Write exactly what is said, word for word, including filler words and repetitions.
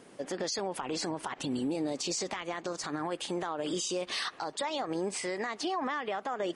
这个生活法律生活法庭里面呢，其实大家都常常会听到了一些呃专有名词。那今天我们要聊到的一